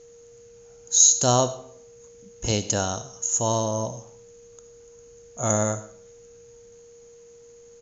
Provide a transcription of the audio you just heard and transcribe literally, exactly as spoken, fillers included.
Stop pedal for a